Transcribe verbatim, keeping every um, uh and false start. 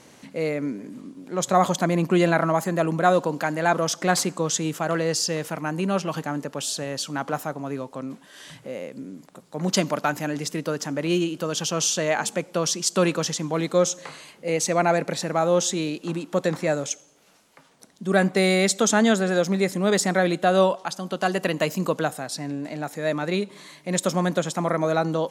Eh, los trabajos también incluyen la renovación de alumbrado con candelabros clásicos y faroles eh, fernandinos. Lógicamente, pues es una plaza, como digo, con, eh, con mucha importancia en el distrito de Chamberí, y todos esos eh, aspectos históricos y simbólicos eh, se van a ver preservados y, y potenciados. Durante estos años, desde dos mil diecinueve, se han rehabilitado hasta un total de treinta y cinco plazas en, en la ciudad de Madrid. En estos momentos estamos remodelando